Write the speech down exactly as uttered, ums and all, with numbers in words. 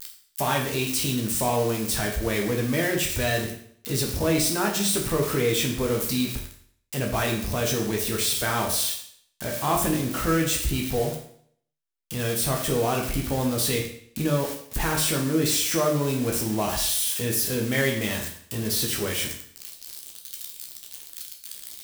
five eighteen and following type way, where the marriage bed is a place not just of procreation, but of deep and abiding pleasure with your spouse. I often encourage people, you know, I talk to a lot of people and they'll say, you know, Pastor, I'm really struggling with lust. It's a married man in this situation.